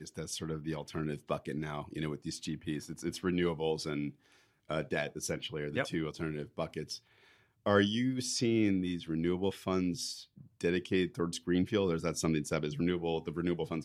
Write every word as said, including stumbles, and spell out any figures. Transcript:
That's sort of the alternative bucket now, you know, with these G Ps. It's it's renewables and uh, debt, essentially, are the yep. two alternative buckets. Are you seeing these renewable funds dedicated towards greenfield, or is that something Seb is renewable? The renewable funds